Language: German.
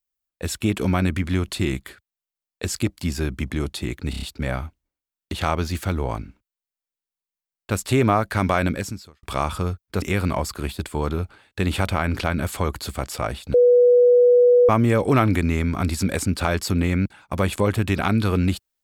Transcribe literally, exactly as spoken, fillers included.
Es geht um eine Bibliothek. Es gibt diese Bibliothek nicht mehr. Ich habe sie verloren. Das Thema kam bei einem Essen zur Sprache, das Ehren ausgerichtet wurde, denn ich hatte einen kleinen Erfolg zu verzeichnen. Es war mir unangenehm, an diesem Essen teilzunehmen, aber ich wollte den anderen nicht